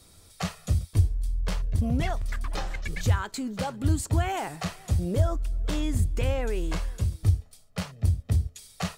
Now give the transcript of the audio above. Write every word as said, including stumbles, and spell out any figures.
Milk, jar to the blue square. Milk is dairy.